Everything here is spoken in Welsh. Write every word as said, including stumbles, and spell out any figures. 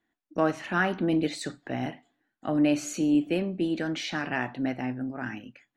Roedd rhaid mynd i'r swper, a wnes i ddim byd ond siarad, meddai fy ngwraig.